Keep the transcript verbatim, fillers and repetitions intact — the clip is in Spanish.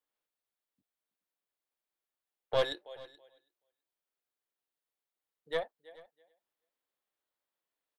Pol, ¿ya?